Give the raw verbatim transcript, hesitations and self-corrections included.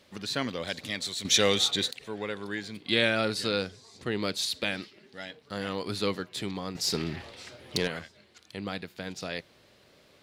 Over the summer, though, had to cancel some shows just for whatever reason? Yeah, I was uh, pretty much spent. Right. I know it was over two months, and, you know, in my defense, I